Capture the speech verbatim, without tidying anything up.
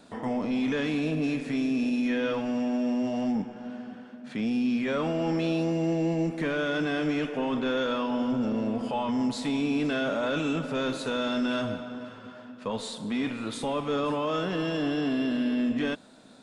إليه في يوم في يوم كان مقداره خمسين ألف سنة فاصبر صبرا جميلا